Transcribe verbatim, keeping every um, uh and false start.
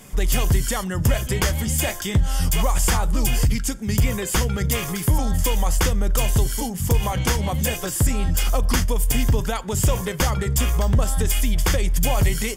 They held it down and repped it every second. Ross Halu, he took me in his home and gave me food for my stomach, also food for my dome. I've never seen a group of people that was so devout. It took my mustard seed faith, watered it.